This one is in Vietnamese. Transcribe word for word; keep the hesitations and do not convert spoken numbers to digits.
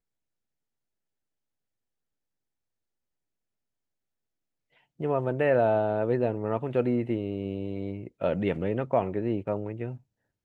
Nhưng mà vấn đề là bây giờ mà nó không cho đi thì ở điểm đấy nó còn cái gì không ấy chứ?